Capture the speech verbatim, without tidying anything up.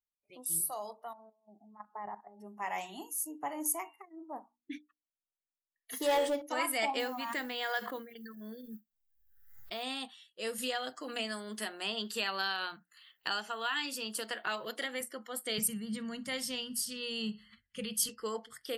Tu solta um, uma parada de um paraense e paraense acaba. Que a gente pois é, eu vi lá. Também ela comendo um. É, eu vi ela comendo um também, que ela, ela falou, ai, gente, outra, outra vez que eu postei esse vídeo, muita gente criticou porque